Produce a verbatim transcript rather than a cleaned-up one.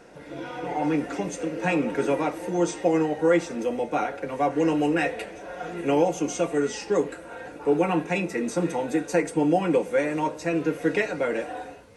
I'm in constant pain because I've had four spinal operations on my back and I've had one on my neck, and I also suffered a stroke. But when I'm painting, sometimes it takes my mind off it and I tend to forget about it.